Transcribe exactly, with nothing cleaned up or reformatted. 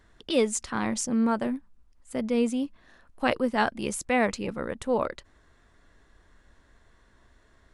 "It is tiresome, Mother," said Daisy, quite without the asperity of a retort.